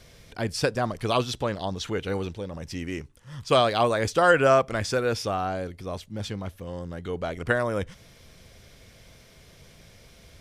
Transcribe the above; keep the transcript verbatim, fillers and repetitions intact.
I'd set down my, because I was just playing on the Switch. I wasn't playing on my T V. So I, like, I was like, I started it up and I set it aside because I was messing with my phone. And I go back and apparently like